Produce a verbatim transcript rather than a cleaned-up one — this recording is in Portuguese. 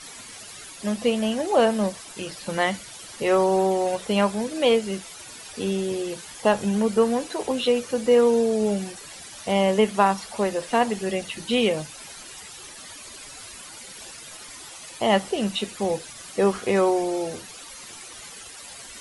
Não tem nenhum ano isso, né? Eu tenho alguns meses e tá, mudou muito o jeito de eu é, levar as coisas, sabe? Durante o dia. É assim, tipo, eu, eu